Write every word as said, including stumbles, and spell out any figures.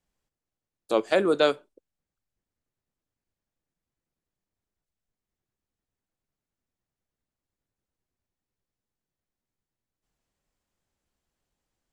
طب حلو ده.